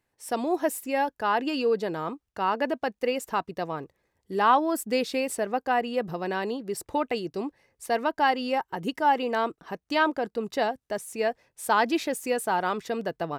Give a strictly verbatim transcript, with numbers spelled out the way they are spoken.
समूहस्य कार्ययोजनां कागदपत्रे स्थापितवान्, लाओस् देशे सर्वकारीय भवनानि विस्फोटयितुं, सर्वकारीय अधिकारिणां हत्यां कर्तुं च तस्य साजिशस्य सारांशं दत्तवान्।